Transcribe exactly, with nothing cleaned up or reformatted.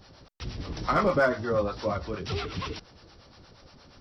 I'm a bad girl, that's why I put it.